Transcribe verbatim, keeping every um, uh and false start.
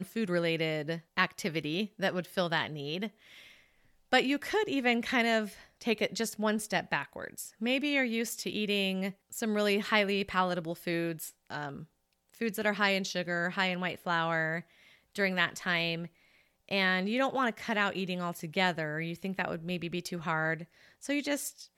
food-related activity that would fill that need. But you could even kind of take it just one step backwards. Maybe you're used to eating some really highly palatable foods, um, foods that are high in sugar, high in white flour during that time, and you don't want to cut out eating altogether. You think that would maybe be too hard. So you just